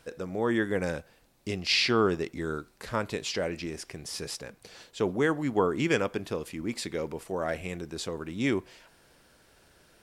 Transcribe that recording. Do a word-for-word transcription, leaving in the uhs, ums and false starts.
the more you're going to ensure that your content strategy is consistent. So where we were, even up until a few weeks ago, before I handed this over to you,